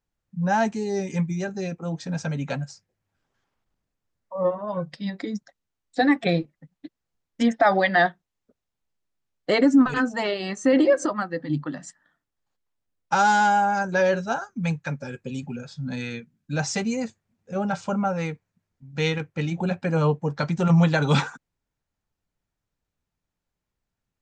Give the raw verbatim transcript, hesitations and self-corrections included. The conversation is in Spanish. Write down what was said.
Nada que envidiar de producciones americanas. Oh, ok, ok. Suena que sí está buena. ¿Eres Sí. más de series o más de películas? Ah, la verdad, me encanta ver películas. Eh, la serie es una forma de ver películas, pero por capítulos muy largos.